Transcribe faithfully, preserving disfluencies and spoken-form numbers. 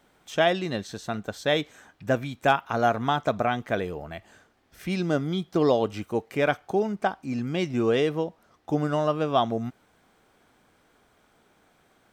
Celli nel sessantasei dà vita all'Armata Brancaleone, film mitologico che racconta il Medioevo come non l'avevamo